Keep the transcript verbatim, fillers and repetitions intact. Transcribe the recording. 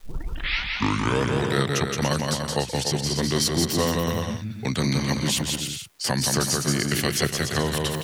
Ja, der Jobmarkt braucht nicht so besonders gut war. Und dann habe ich samstags die F A Z gekauft.